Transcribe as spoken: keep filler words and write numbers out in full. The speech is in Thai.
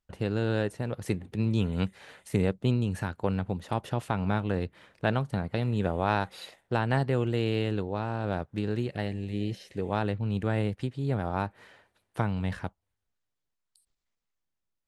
เทเลอร์เช่นแบบศิลปินหญิงศิลปินหญิงสากลนะผมชอบชอบฟังมากเลยและนอกจากนั้นก็ยังมีแบบว่าลาน่าเดลเรยหรือว่าแบบบิลลี่ไอลิชหรือว่าอะไรพวกนี้ด้วยพี่ๆยังแบบว่าฟังไหมครับ